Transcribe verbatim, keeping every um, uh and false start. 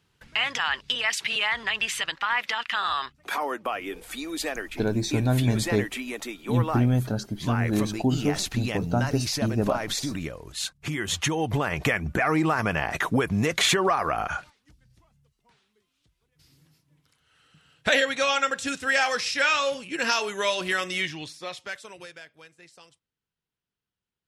And on E S P N nine seventy-five punto com. Powered by Infuse Energy. Tradicionalmente imprime transcripciones de discursos importantes y debates. Studios. Here's Joel Blank and Barry Laminack with Nick Sharara. Hey, here we go, our number two three-hour show. You know how we roll here on The Usual Suspects on a Way Back Wednesday. Songs